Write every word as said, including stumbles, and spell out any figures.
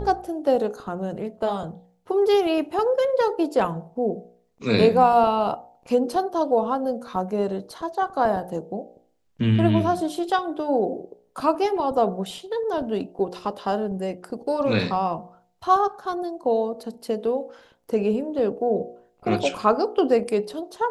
같은 데를 가면 일단 품질이 평균적이지 않고 네. 내가 괜찮다고 하는 가게를 찾아가야 되고, 그리고 음, 사실 시장도 가게마다 뭐 쉬는 날도 있고 다 다른데 그거를 네. 다 파악하는 거 자체도 되게 힘들고, 그리고 그렇죠. 가격도 되게 천차만별